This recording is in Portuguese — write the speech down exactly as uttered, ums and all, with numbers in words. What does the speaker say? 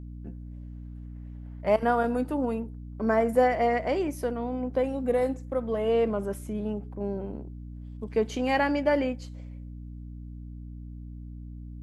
É, não, é muito ruim. Mas é, é, é isso, eu não, não tenho grandes problemas, assim, com... O que eu tinha era amidalite.